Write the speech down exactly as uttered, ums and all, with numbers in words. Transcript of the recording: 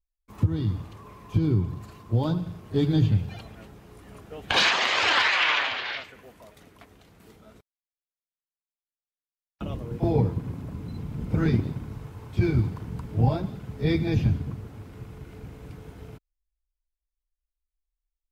Three, two, one, ignition. Four, three, two, one, ignition.